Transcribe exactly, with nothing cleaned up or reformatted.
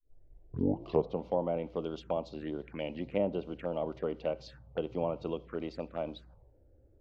custom formatting for the responses to your commands. You can just return arbitrary text, but if you want it to look pretty, sometimes